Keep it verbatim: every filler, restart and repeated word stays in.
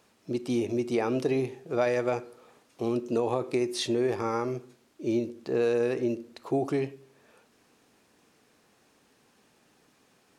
mit den mit die anderen Weiber. Und nachher geht es schnell heim in, äh, in die Kugel.